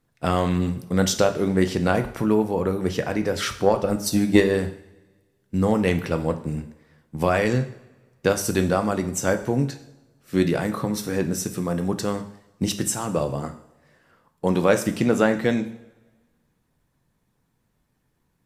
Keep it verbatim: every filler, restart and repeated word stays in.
Ähm, und anstatt irgendwelche Nike-Pullover oder irgendwelche Adidas-Sportanzüge, No-Name-Klamotten, weil das zu dem damaligen Zeitpunkt für die Einkommensverhältnisse für meine Mutter nicht bezahlbar war. Und du weißt, wie Kinder sein können.